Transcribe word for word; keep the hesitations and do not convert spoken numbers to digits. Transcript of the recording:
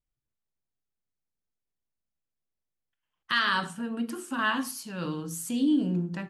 Ah, foi muito fácil. Sim, tá